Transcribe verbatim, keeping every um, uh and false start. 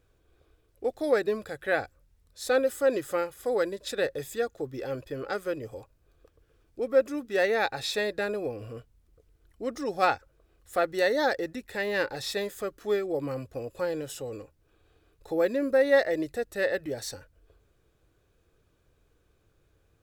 Wokɔ w'anim kakra, sane fa nifa fa w'ani kyerɛ Afiakobi Ampem Avenue hɔ. Wobɛduru beaeɛ a ahyɛn dane wɔn ho. Woduru hɔ a, fa beaeɛ a edi kan a ahyɛn fa pue wɔ Mampɔn kwan no so no. Kɔ w'anim bɛyɛ ani tɛtɛ aduasa.